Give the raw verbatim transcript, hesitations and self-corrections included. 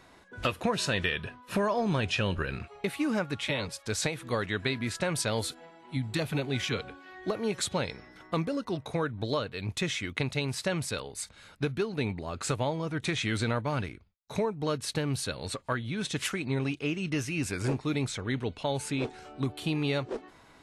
Of course I did, for all my children. If you have the chance to safeguard your baby's stem cells, you definitely should. Let me explain. Umbilical cord blood and tissue contain stem cells, the building blocks of all other tissues in our body. Cord blood stem cells are used to treat nearly eighty diseases, including cerebral palsy, leukemia,